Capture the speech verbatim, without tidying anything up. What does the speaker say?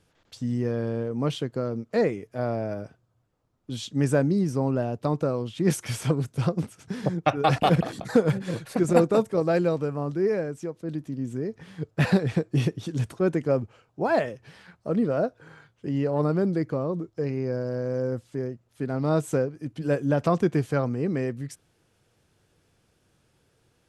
Puis euh, moi, je suis comme, hey, euh, mes amis, ils ont la tente à orgie. Est-ce que ça vous tente? Est-ce que ça vous tente qu'on aille leur demander euh, si on peut l'utiliser? Les trois étaient comme, ouais, on y va. Et on amène des cordes. Et euh, finalement, ça... et puis la, la tente était fermée, mais vu que